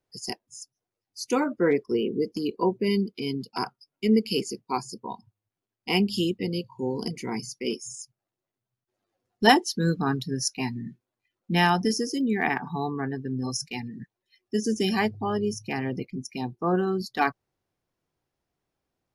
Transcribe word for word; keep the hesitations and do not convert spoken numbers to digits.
cassettes. Store vertically with the open end up in the case if possible, and keep in a cool and dry space. Let's move on to the scanner. Now, this isn't your at-home run-of-the-mill scanner. This is a high-quality scanner that can scan photos, documents,